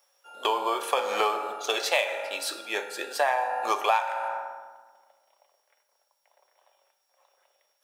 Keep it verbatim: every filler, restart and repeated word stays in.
Đối với phần lớn giới trẻ thì sự việc diễn ra ngược lại.